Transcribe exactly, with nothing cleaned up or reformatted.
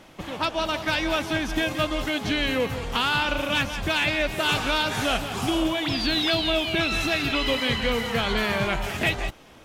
A bola caiu à sua esquerda no cantinho. Arrascaeta arrasa no Engenhão, é o terceiro do Mengão, galera. É...